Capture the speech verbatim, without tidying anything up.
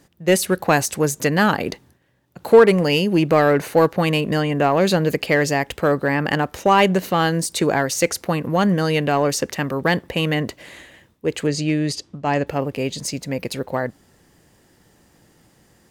This request was denied. Accordingly, we borrowed four point eight million dollars under the CARES Act program and applied the funds to our six point one million dollars September rent payment, which was used by the public agency to make its required